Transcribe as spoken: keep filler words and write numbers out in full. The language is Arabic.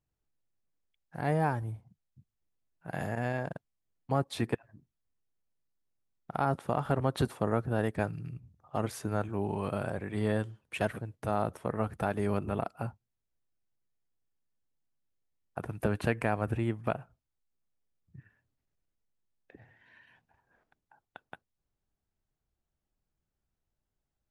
آه يعني آه ماتش كده. قعد في اخر ماتش اتفرجت عليه كان ارسنال والريال، مش عارف انت اتفرجت عليه ولا لا. حتى انت بتشجع مدريد بقى.